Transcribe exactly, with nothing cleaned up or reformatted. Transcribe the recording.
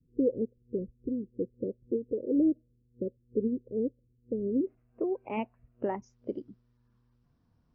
two x plus three. So step two पे अलग. Step three x times two x plus three.